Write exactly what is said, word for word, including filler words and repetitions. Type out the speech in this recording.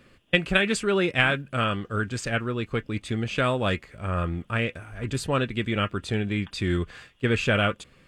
And can I just really add, um, or just add really quickly to Michelle, like, um, I, I just wanted to give you an opportunity to give a shout out